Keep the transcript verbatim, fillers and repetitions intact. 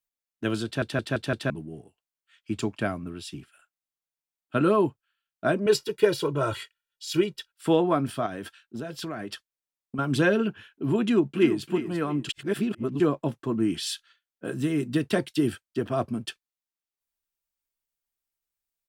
There was a tat-tat-tat-tat on the wall. He took down the receiver. "Hello, I'm Mister Kesselbach, Suite four one five. That's right. Mademoiselle, would you please put me on to the field of police, uh, the detective department?"